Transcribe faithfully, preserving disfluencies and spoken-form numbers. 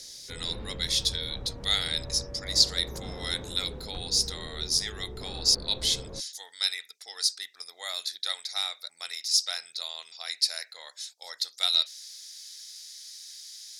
and old rubbish to, to burn is a pretty straightforward, low-cost or zero-cost option for many of the poorest people in the world who don't have money to spend on high-tech or, or develop